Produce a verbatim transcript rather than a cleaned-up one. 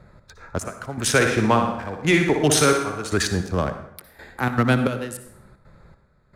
as that conversation might help you, but also others listening tonight. And remember, there's